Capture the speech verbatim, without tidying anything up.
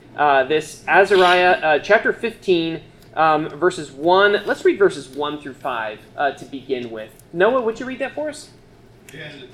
uh, this Azariah, uh, chapter fifteen, um, verses one. Let's read verses one through five uh, to begin with. Noah, would you read that for us? And